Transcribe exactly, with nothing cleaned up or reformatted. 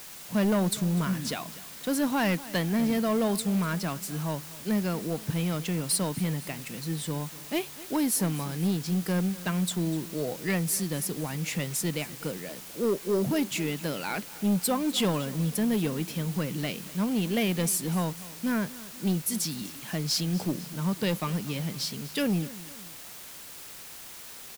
会露出马脚，就是后来等那些都露出马脚之后，那个我朋友就有受骗的感觉，是说，哎，为什么你已经跟当初我认识的是完全是两个人？我我会觉得啦，你装久了，你真的有一天会累，然后你累的时候，那你自己很辛苦，然后对方也很辛苦，就你。